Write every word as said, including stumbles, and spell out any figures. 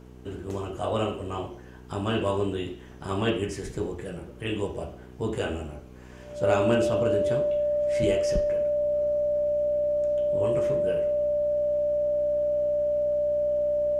మనం కావాలనుకున్నాం, ఆ అమ్మాయి బాగుంది, ఆ అమ్మాయి డీటెయిల్స్ ఇస్తే ఓకే అన్నాడు. వేణుగోపాల్ ఓకే అన్నాడు. సరే ఆ అమ్మాయిని సంప్రదించాం. She accepted. Wonderful girl.